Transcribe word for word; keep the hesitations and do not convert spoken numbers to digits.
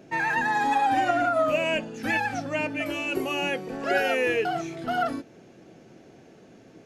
Who's that trip-trapping on my bridge?